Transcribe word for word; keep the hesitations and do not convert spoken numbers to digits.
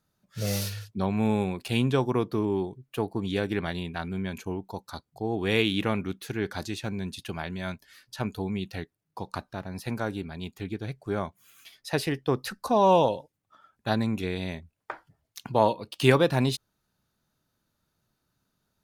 네. 너무 개인적으로도 조금 이야기를 많이 나누면 좋을 것 같고 왜 이런 루트를 가지셨는지 좀 알면 참 도움이 될 것 같다라는 생각이 많이 들기도 했고요. 사실 또 특허라는 게 뭐 기업에 다니시